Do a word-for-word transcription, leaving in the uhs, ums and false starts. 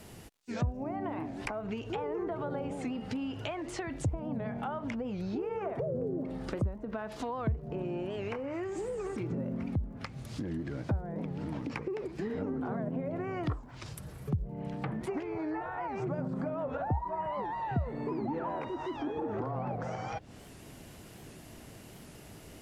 The winner of the N double A C P Entertainer of the Year, presented by Ford, is... You do it. Yeah, you do it. All right. All right, here it is. D-Nice, let's go, let's go. Yes, rocks.